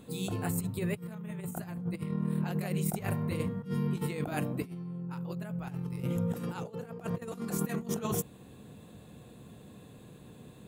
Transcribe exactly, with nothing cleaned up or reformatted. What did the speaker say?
aquí, así que déjame besarte, acariciarte y llevarte a otra parte, a otra parte donde estemos los